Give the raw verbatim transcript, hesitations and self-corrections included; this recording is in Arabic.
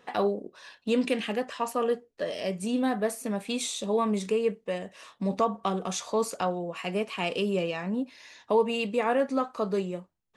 أو يمكن حاجات حصلت قديمة بس ما فيش هو مش جايب مطابقة لأشخاص أو حاجات حقيقية يعني، هو بي بيعرض لك قضية.